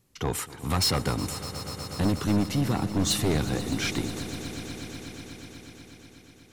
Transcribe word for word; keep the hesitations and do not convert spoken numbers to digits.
Stoff, Wasserdampf, eine primitive Atmosphäre entsteht.